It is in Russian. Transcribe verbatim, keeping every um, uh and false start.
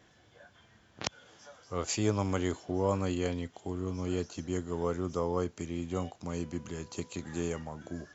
афина марихуана я не курю но я тебе говорю давай перейдем к моей библиотеке где я могу